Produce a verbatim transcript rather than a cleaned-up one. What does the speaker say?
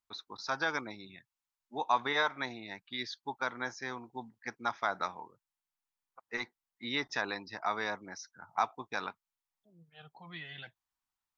उसको सजग नहीं है, वो अवेयर नहीं है कि इसको करने से उनको कितना फायदा होगा। एक ये चैलेंज है अवेयरनेस का। आपको क्या लगता मेरे को भी यही लगता